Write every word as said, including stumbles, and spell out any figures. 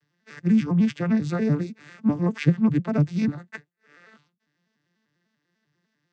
Když ho měšťané zajeli, mohlo všechno vypadat jinak.